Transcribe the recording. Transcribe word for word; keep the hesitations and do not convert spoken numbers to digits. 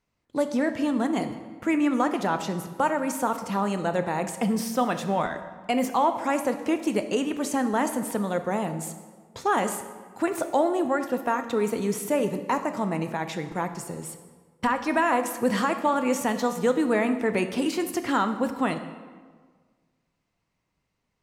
Like European linen, premium luggage options, buttery soft Italian leather bags, and so much more. And is all priced at fifty to eighty percent less than similar brands. Plus, Quince only works with factories that use safe and ethical manufacturing practices. Pack your bags with high-quality essentials you'll be wearing for vacations to come with Quince.